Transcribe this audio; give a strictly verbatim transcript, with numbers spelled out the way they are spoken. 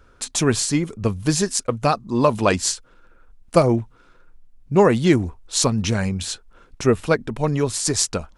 to receive the visits of that Lovelace, though nor are you, son James, to reflect upon your sister